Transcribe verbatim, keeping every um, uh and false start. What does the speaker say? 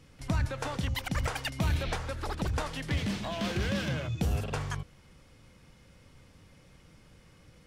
Rock the funky, rock the, the, the funky beat. Oh yeah.